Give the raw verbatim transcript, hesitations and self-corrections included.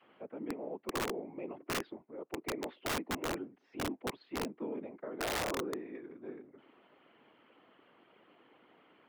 también otro menosprecio, ¿verdad? Porque no soy como el cien por ciento el encargado de, de,